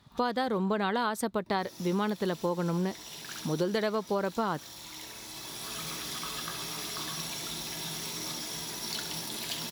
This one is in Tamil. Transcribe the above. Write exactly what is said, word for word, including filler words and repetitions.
அப்பா தான் ரொம்ப நாளா ஆசைப்பட்டார் விமானத்துல போகணும்னு. முதல் தடவை போறப்ப